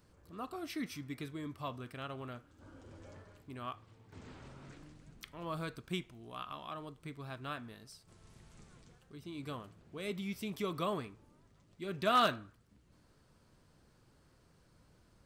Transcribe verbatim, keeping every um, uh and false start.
I'm not gonna shoot you because we're in public and I don't want to, you know, I, I don't want to hurt the people. I, I don't want the people to have nightmares. Where do you think you're going? Where do you think you're going? You're done!